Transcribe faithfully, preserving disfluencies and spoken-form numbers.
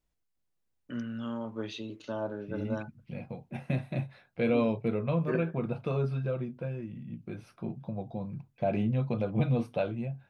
No, pues sí, claro, es Sí, verdad. complejo. Pero, pero no, no Pero, recuerdas todo eso ya ahorita y, y pues co- como con cariño, con alguna nostalgia.